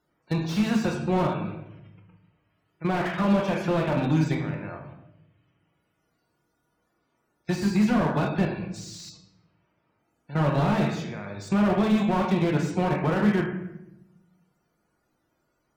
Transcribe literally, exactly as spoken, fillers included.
then Jesus has won, no matter how much I feel like I'm losing right now. This is, these are our weapons in our lives, you guys. No matter what you walked in here this morning, whatever your